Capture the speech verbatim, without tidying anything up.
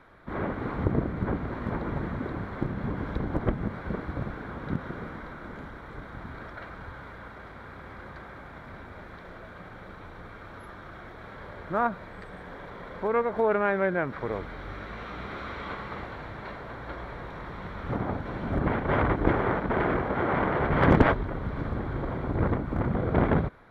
Na, forog a kormány, vagy nem forog?